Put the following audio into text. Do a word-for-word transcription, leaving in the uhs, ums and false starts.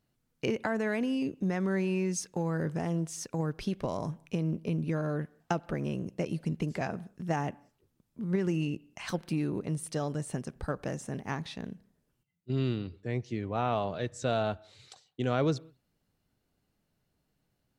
It, are there any memories or events or people in, in your upbringing that you can think of that really helped you instill this sense of purpose and action? Mm, thank you. Wow. It's, uh, you know, I was